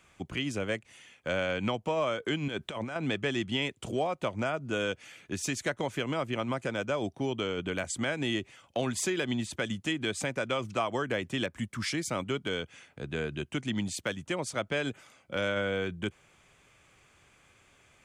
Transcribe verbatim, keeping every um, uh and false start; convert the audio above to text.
aux prises avec euh, non pas une tornade, mais bel et bien trois tornades. Euh, c'est ce qu'a confirmé Environnement Canada au cours de, de la semaine. Et on le sait, la municipalité de Saint-Adolphe-d'Howard a été la plus touchée, sans doute, de, de, de toutes les municipalités. On se rappelle euh, de